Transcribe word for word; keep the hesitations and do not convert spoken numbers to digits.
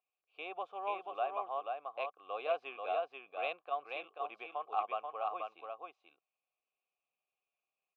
সেই বছৰৰ জুলাই মাহত এক লয়া জিৰগা গ্ৰেণ্ড কাউন্সিল অধিৱেশন আহ্বান কৰা হৈছিল